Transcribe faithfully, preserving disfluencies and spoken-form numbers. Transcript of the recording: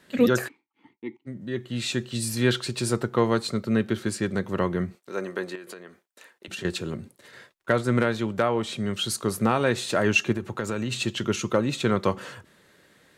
Jak, jak jakiś, jakiś zwierz chcecie zaatakować, no to najpierw jest jednak wrogiem, zanim będzie jedzeniem i przyjacielem. W każdym razie udało się mi wszystko znaleźć, a już kiedy pokazaliście, czego szukaliście, no to